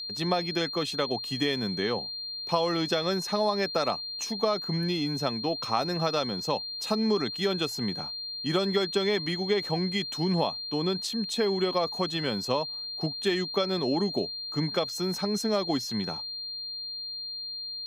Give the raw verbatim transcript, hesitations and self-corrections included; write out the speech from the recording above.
마지막이 될 것이라고 기대했는데요. 파월 의장은 상황에 따라 추가 금리 인상도 가능하다면서 찬물을 끼얹었습니다. 이런 결정에 미국의 경기 둔화 또는 침체 우려가 커지면서 국제 유가는 오르고 금값은 상승하고 있습니다.